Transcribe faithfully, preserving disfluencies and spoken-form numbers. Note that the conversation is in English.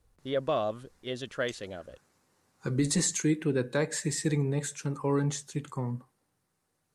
The above is a tracing of it. A busy street with a taxi sitting next to an orange street cone.